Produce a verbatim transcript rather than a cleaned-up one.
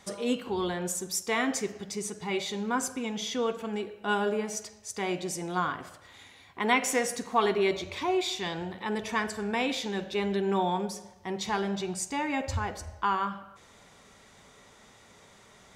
Equal and substantive participation must be ensured from the earliest stages in life, and access to quality education and the transformation of gender norms and challenging stereotypes are